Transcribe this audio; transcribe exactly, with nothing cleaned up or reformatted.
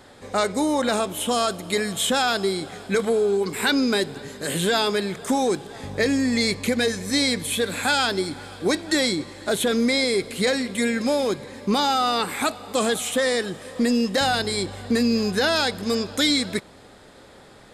أقولها بصادق لساني لأبو محمد حزام الكود اللي كمذيب سرحاني، ودي أسميك يا الجلمود ما حطه السيل من داني، من ذاق من طيبك